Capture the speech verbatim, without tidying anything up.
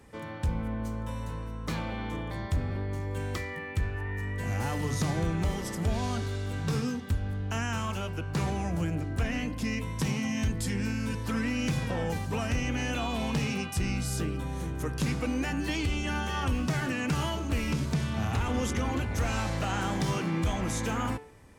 I was almost one boot out of the door when the band kicked in. Two, three, four, blame it on E T C for keeping that neon burning on me. I was gonna drive by, wasn't gonna stop.